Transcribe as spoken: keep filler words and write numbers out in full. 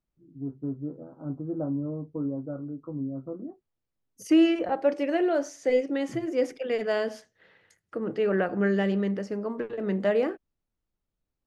Después de, antes del año podías darle comida sólida. Sí, a partir de los seis meses, ya es que le das, como te digo, la, como la alimentación complementaria,